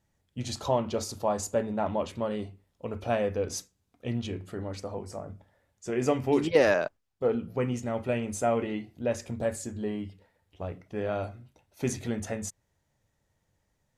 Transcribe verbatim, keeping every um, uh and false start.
you just can't justify spending that much money on a player that's injured pretty much the whole time. So it's unfortunate. Yeah. But when he's now playing in Saudi, less competitive league, like the uh, physical intensity